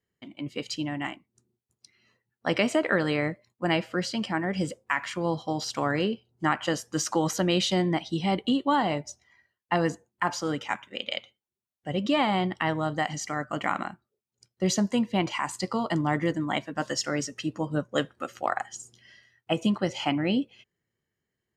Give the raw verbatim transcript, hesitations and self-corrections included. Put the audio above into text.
in fifteen oh nine. Like I said earlier, when I first encountered his actual whole story, not just the school summation that he had eight wives, I was absolutely captivated. But again, I love that historical drama. There's something fantastical and larger than life about the stories of people who have lived before us. I think with Henry,